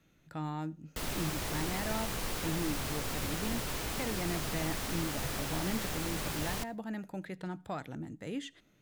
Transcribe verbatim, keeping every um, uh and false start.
a indítványára, hogy mi volt a révén, kerüljenek be mindenhova, nem csak a munka világába, hanem konkrétan a parlamentbe is.